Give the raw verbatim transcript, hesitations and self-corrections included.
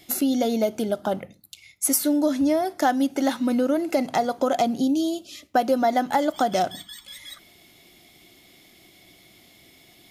fi lailatul qadr. Sesungguhnya kami telah menurunkan Al-Quran ini pada malam Al-Qadar.